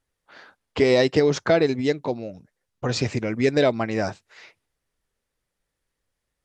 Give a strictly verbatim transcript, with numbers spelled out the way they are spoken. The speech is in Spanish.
que hay que buscar el bien común, por así decirlo, el bien de la humanidad.